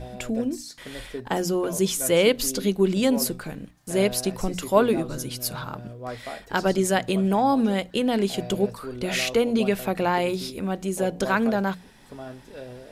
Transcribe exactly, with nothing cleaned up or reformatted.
tun, also sich selbst regulieren zu können, selbst die Kontrolle über sich zu haben. Aber dieser enorme innerliche Druck, der ständige Vergleich, immer dieser Drang danach,